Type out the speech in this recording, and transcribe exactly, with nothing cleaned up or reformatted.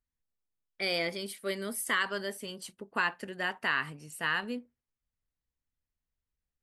É, a gente foi no sábado, assim, tipo quatro da tarde, sabe?